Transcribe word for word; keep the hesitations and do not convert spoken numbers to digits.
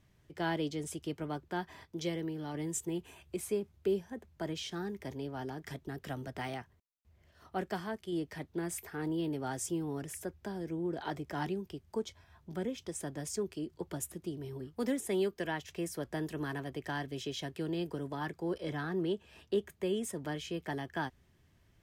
सरकार एजेंसी के प्रवक्ता जेरेमी लॉरेंस ने इसे बेहद परेशान करने वाला घटनाक्रम बताया और कहा कि ये घटना स्थानीय निवासियों और सत्तारूढ़ अधिकारियों के कुछ वरिष्ठ सदस्यों की उपस्थिति में हुई। उधर संयुक्त राष्ट्र के स्वतंत्र मानवाधिकार विशेषज्ञों ने गुरुवार को ईरान में एक तेईस वर्षीय कलाकार